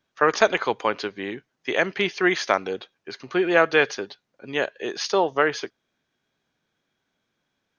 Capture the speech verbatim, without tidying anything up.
From a technical point of view, the M P three standard is completely outdated, and yet it is still very successful.